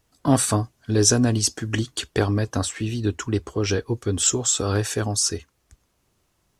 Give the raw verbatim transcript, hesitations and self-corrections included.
Enfin, les analyses publiques permettent un suivi de tous les projets open source référencés.